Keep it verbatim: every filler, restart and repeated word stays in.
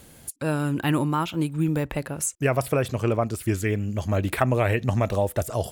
äh, eine Hommage an die Green Bay Packers. Ja, was vielleicht noch relevant ist, wir sehen nochmal, die Kamera hält nochmal drauf, dass auch